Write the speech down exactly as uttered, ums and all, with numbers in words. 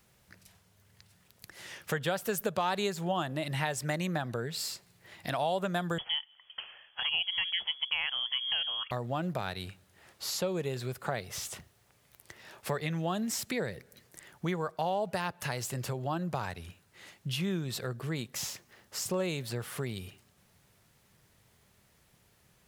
For just as the body is one and has many members, and all the members are one body, so it is with Christ. For in one Spirit we were all baptized into one body, Jews or Greeks, slaves or free.